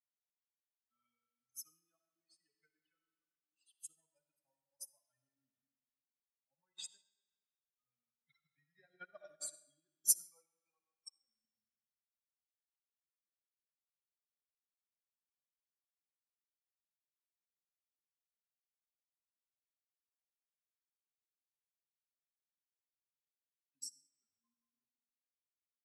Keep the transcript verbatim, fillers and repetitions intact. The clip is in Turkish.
İnsanın yaptığı işi yapardaki hiçbir zaman bence Tanrı'nın asla aynı değil. Ama işte belli yerlerde aynı şey değil. İnsan böyle bir kadar fazla olmuyor. Kesinlikle.